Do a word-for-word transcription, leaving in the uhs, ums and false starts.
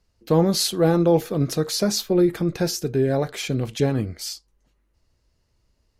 Thomas Randolph unsuccessfully contested the election of Jennings.